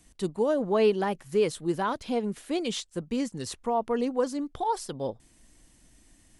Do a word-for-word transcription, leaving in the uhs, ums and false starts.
To go away like this without having finished the business properly was impossible.